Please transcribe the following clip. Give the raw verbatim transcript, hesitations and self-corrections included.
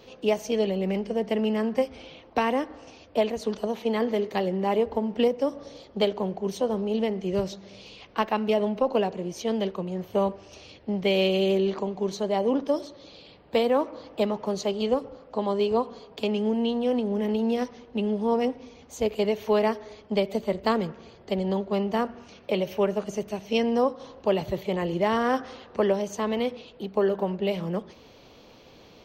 y ha sido el elemento determinante para el resultado final del calendario completo del concurso dos mil veintidós. Ha cambiado un poco la previsión del comienzo del concurso de adultos, pero hemos conseguido, como digo, que ningún niño, ninguna niña, ningún joven se quede fuera de este certamen, teniendo en cuenta el esfuerzo que se está haciendo por la excepcionalidad, por los exámenes y por lo complejo, ¿no?